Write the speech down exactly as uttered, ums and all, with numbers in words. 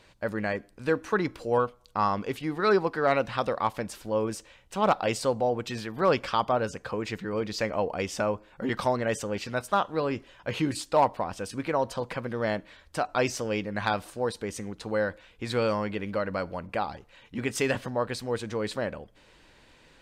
every night. They're pretty poor. Um, if you really look around at how their offense flows, it's a lot of I S O ball, which is really cop-out as a coach if you're really just saying, oh, I S O, or you're calling it isolation. That's not really a huge thought process. We can all tell Kevin Durant to isolate and have floor spacing to where he's really only getting guarded by one guy. You could say that for Marcus Morris or Julius Randle.